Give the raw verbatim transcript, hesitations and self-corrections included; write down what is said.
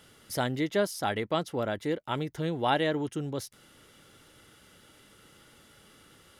सांजेच्या साडे पांच वरांचेर आमी थंय वाऱ्यार वचून बस